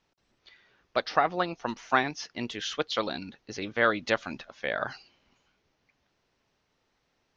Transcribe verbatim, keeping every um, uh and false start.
But travelling from France into Switzerland is a very different affair.